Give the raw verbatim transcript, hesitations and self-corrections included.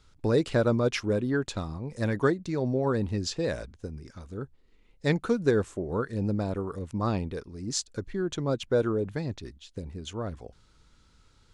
Blake had a much readier tongue and a great deal more in his head than the other, and could therefore, in the matter of mind at least, appear to much better advantage than his rival.